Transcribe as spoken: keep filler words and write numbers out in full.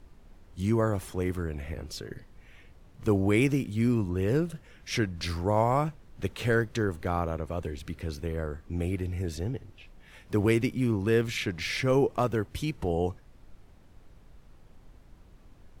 You are a flavor enhancer. The way that you live should draw the character of God out of others because they are made in his image. The way that you live should show other people